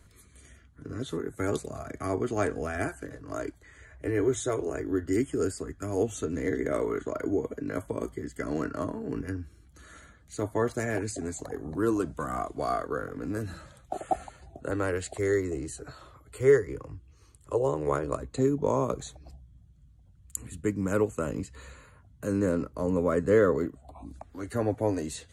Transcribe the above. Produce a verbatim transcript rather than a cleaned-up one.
And that's what it feels like. I was like laughing, like, and it was so like ridiculous. Like the whole scenario was like, what in the fuck is going on? And so first they had us in this like really bright white room, and then they made us carry these, uh, carry them a long way, like two blocks, these big metal things. And then on the way there, we we come upon these